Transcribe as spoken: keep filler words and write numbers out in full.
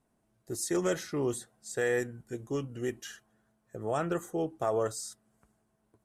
"The Silver Shoes," said the good witch, "have wonderful powers."